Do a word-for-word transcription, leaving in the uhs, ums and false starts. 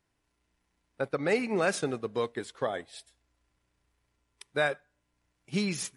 that the main lesson of the book is Christ. That he's